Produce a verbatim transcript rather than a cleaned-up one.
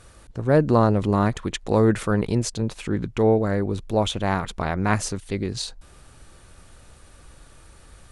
The red line of light which glowed for an instant through the doorway was blotted out by a mass of figures.